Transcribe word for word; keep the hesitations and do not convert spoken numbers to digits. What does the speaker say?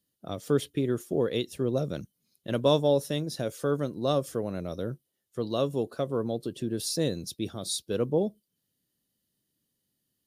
Uh, First Peter four, eight through eleven. And above all things, have fervent love for one another, for love will cover a multitude of sins. Be hospitable,